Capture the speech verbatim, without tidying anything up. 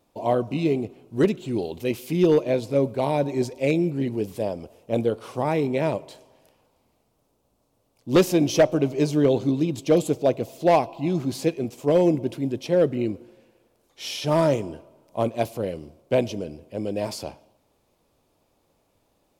are being ridiculed. They feel as though God is angry with them, and they're crying out. Listen, shepherd of Israel, who leads Joseph like a flock, you who sit enthroned between the cherubim, shine on Ephraim, Benjamin, and Manasseh.